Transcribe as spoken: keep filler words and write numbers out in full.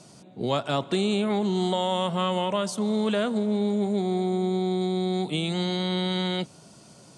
وأطيعوا الله ورسوله إن